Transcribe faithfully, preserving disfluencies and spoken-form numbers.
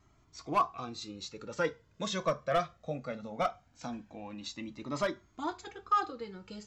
そこは安心してください。もしよかったら今回の動画参考にしてみてください。バーチャルカードでの決